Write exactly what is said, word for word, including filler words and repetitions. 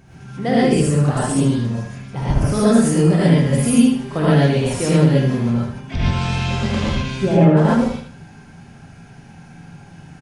Nadie se busca a sí mismo. Las personas se buscan entre sí con la navegación del mundo. Dialogamos